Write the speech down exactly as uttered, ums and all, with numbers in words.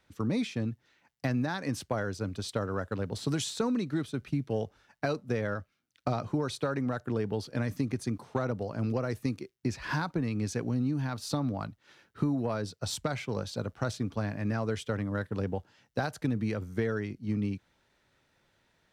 information, and that inspires them to start a record label. So there's so many groups of people out there uh, who are starting record labels, and I think it's incredible. And what I think is happening is that when you have someone who was a specialist at a pressing plant and now they're starting a record label, that's going to be a very unique